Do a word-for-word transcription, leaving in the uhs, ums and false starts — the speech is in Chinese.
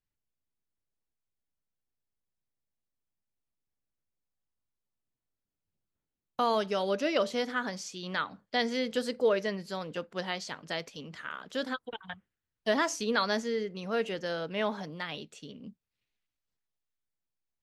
哦，有，我觉得有些他很洗脑，但是就是过一阵子之后，你就不太想再听他，就是他会对他洗脑，但是你会觉得没有很耐听。